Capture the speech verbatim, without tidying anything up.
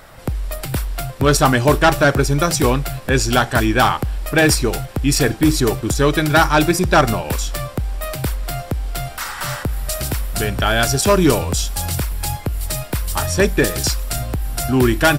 Nuestra mejor carta de presentación es la calidad, precio y servicio que usted obtendrá al visitarnos. Venta de accesorios, aceites, lubricantes.